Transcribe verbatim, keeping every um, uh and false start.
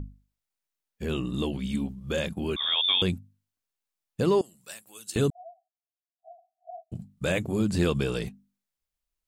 Hello, you backwoods. Hello, backwoods hill. Backwoods hillbilly.